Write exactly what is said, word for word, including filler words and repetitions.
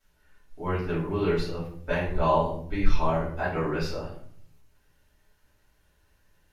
were the rulers of Bengal, Bihar and Orissa.